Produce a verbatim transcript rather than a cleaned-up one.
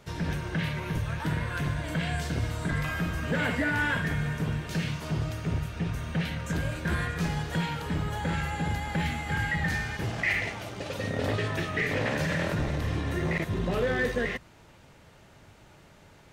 大家。 Valeu aí,